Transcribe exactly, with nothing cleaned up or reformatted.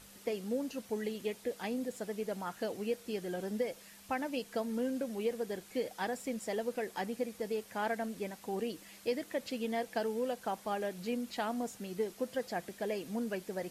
மூன்று புள்ளி எட்டு ஐந்து சதவீதமாக உயர்த்தியதிலிருந்து பணவீக்கம் மீண்டும் உயர்வதற்கு அரசின் செலவுகள் அதிகரித்ததே காரணம் என கூறி எதிர்க்கட்சியினர் கருவூல காப்பாளர் ஜிம் சாமஸ் மீது குற்றச்சாட்டுக்களை முன்வைத்து வருகிறார்.